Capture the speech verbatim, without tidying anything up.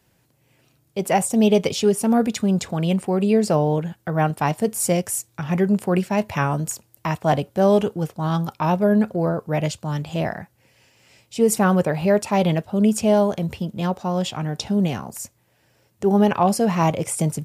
It's estimated that she was somewhere between twenty and forty years old, around five foot six, one hundred forty-five pounds, athletic build with long auburn or reddish blonde hair. She was found with her hair tied in a ponytail and pink nail polish on her toenails. The woman also had extensive